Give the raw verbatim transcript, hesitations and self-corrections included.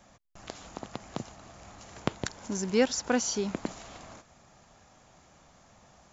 сбер спроси